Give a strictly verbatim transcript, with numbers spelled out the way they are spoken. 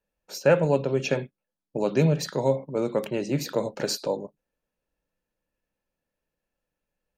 Всеволодовичем Володимирського великокнязівського престолу